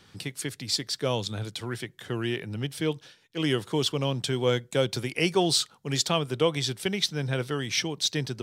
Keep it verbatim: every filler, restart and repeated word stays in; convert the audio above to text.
Kicked fifty-six goals and had a terrific career in the midfield. Ilya, of course, went on to uh, go to the Eagles when his time at the Doggies had finished, and then had a very short stint at the